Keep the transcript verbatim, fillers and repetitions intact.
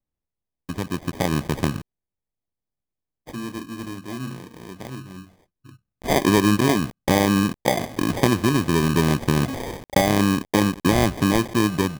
Über den Dom. Ähm, ich kann nicht wenig über den Dom erzählen. Ähm, und ja, zum Beispiel der